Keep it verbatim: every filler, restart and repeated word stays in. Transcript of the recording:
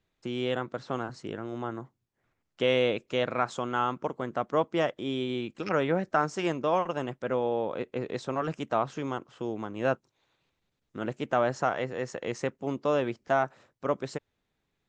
sí eran personas, sí eran humanos, que, que razonaban por cuenta propia y claro, ellos estaban siguiendo órdenes, pero e- e- eso no les quitaba su, ima- su humanidad, no les quitaba esa, e- ese, ese punto de vista propio,